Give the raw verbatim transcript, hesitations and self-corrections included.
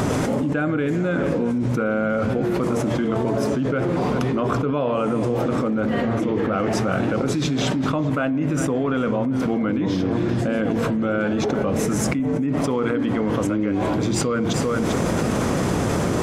in diesem Rennen und äh, hoffen, dass natürlich auch zu bleiben nach der Wahl und hoffentlich können so gewählt zu werden. Aber es ist, ist im Kanton Bern nicht so relevant, wo man ist, äh, auf dem äh, Listenplatz. Es gibt nicht so Erhebungen, wo man kann sagen, es ist so ein, so ein